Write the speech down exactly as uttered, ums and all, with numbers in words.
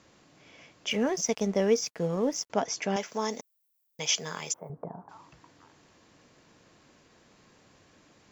Jurong Secondary School, Sports Drive one, and National Eye Centre.